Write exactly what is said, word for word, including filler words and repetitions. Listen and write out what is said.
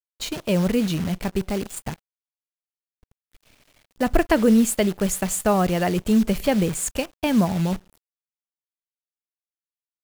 e un regime capitalista. La protagonista di questa storia dalle tinte fiabesche è Momo.